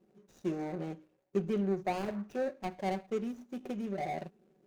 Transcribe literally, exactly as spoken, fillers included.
e dell'usaggio ha caratteristiche diverse.